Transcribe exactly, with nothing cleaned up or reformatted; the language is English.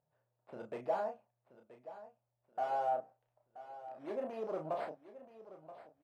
to the big guy, to the big guy, uh, uh, you're going to be able to muscle, you're going to be able to muscle.